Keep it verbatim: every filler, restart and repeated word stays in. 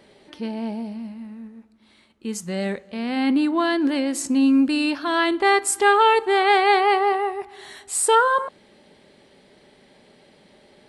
care. Is there anyone listening behind that star there? Some